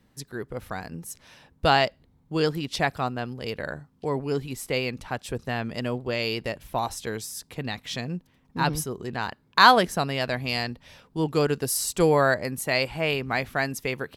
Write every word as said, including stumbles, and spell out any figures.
group of friends, but will he check on them later, or will he stay in touch with them in a way that fosters connection? Mm-hmm. Absolutely not. Alex, on the other hand, will go to the store and say, hey, my friend's favorite